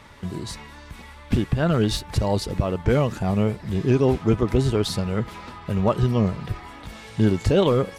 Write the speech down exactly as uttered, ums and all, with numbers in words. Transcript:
Pete Pannery tells about a bear encounter in the Eagle River Visitor Center and what he learned. Nita Taylor